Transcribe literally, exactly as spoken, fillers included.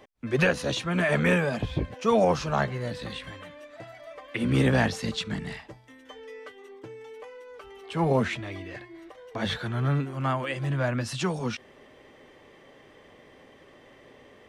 Bir de seçmene emir ver. Çok hoşuna gider seçmenin. Emir ver seçmene. Çok hoşuna gider. Başkanının ona o emir vermesi çok hoş.